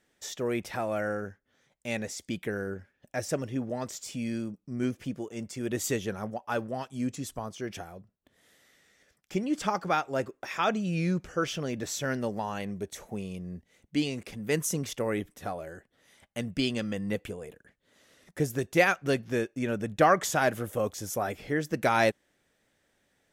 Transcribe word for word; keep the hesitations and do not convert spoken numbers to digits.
storyteller and a speaker, as someone who wants to move people into a decision, I want I want you to sponsor a child. Can you talk about, like, how do you personally discern the line between being a convincing storyteller and being a manipulator? Because the da- like the you know the dark side for folks is like, here's the guy